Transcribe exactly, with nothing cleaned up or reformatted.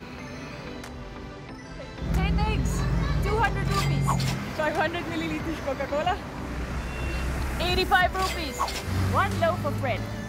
ten eggs, two hundred rupees. five hundred milliliters Coca-Cola, eighty-five rupees. One loaf of bread.